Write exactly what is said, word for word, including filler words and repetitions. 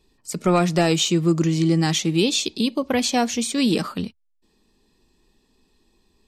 Сопровождающие выгрузили наши вещи и, попрощавшись, уехали.